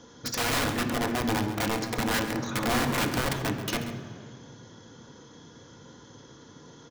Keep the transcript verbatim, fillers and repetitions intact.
Postérieurement, apparemment dans une palette chorale, contrairement à d'autres quais.